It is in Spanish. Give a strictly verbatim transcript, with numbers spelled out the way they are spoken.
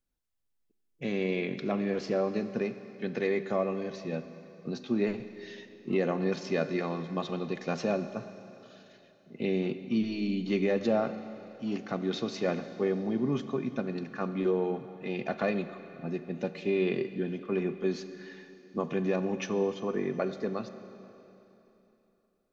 Eh, la universidad donde entré, yo entré becado a la universidad donde estudié y era una universidad, digamos, más o menos de clase alta. Eh, y llegué allá y el cambio social fue muy brusco y también el cambio eh, académico. Haz de cuenta que yo en mi colegio pues no aprendía mucho sobre varios temas